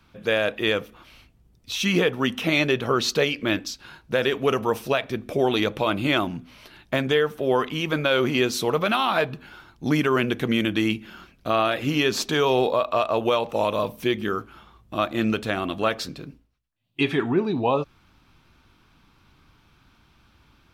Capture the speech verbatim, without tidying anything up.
that if she had recanted her statements, that it would have reflected poorly upon him. And therefore, even though he is sort of an odd leader in the community, uh, he is still a, a well thought of figure uh, in the town of Lexington. If it really was